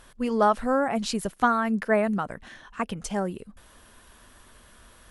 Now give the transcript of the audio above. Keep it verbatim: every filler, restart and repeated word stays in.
We love her and she's a fine grandmother, I can tell you.